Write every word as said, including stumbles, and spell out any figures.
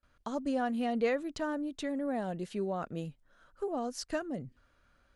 I'll be on hand every time you turn around if you want me. Who all's coming?"